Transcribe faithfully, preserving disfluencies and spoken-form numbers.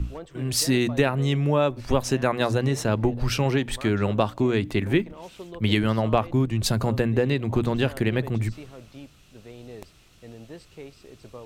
ces derniers mois, voire ces dernières années, ça a beaucoup changé puisque l'embargo a été levé. Mais il y a eu un embargo d'une cinquantaine d'années, donc autant dire que les mecs ont dû